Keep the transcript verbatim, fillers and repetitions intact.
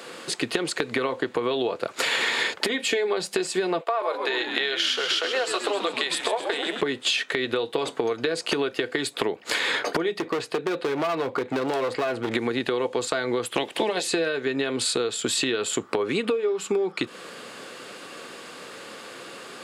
kitiems, kad gerokai pavėluota. Trypčiojimas ties vieną pavardę iš šalies atrodo keistokai, ypač kai dėl tos pavardės kyla tiek aistrų. Politikos stebėtojai mano, kad nenoras Landsbergį matyti Europos Sąjungos struktūrose vieniems susijęs su pavydo jausmu, kitiems